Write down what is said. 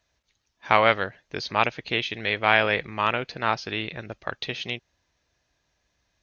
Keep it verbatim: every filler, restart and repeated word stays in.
However, this modification may violate monotonicity and the partitioning.